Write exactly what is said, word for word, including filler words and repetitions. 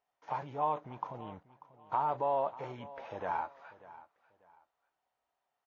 فریاد میکنیم ابا ای پدر.